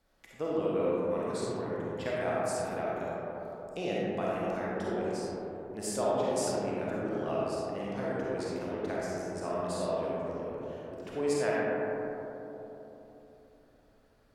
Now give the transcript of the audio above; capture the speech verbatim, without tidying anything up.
The logo Monica supported, check out Stuff It Out Go. And by Empire Toys. Nostalgia is something everyone loves, and Empire Toys in Keller, Texas is on nostalgia overload. With Toy Snacker